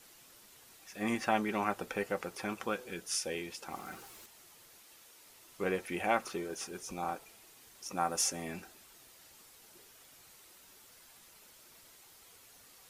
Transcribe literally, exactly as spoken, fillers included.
Anytime you don't have to pick up a template, it saves time. But if you have to, it's it's not it's not a sin.